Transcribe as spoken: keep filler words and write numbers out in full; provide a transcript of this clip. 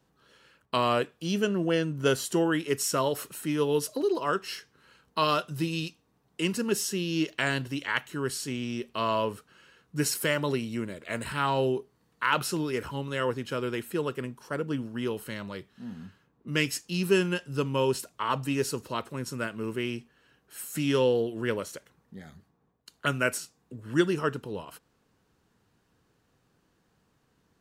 Uh, even when the story itself feels a little arch, uh, the intimacy and the accuracy of this family unit and how absolutely at home they are with each other, they feel like an incredibly real family, mm. makes even the most obvious of plot points in that movie feel realistic. Yeah. And that's really hard to pull off.